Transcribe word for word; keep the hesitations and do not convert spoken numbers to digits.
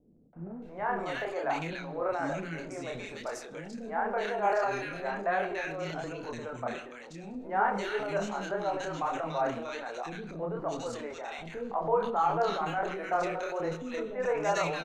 ഞാൻ ഒറ്റയ്ക്കല്ല, നൂറിനാണ് ഞാൻ പഠിച്ച കാലയളവിൽ രണ്ടായിരത്തി അഞ്ഞൂറിലധികം കുട്ടികൾ പഠിച്ചു. ഞാൻ ഇരിക്കുന്നത് അന്ധകാലത്തിൽ മാത്രം വായിക്കുന്നതിനല്ല, പൊതുസമൂഹത്തിലേക്കാണ്. അപ്പോൾ താങ്കൾ കണ്ണാടി കിട്ടാവുന്നത് പോലെ കൃത്യതയില്ലാതെ